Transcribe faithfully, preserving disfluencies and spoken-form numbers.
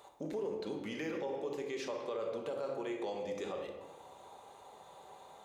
উপরন্তু বিলের অঙ্ক থেকে শতকরা দু টাকা করে কম দিতে হবে।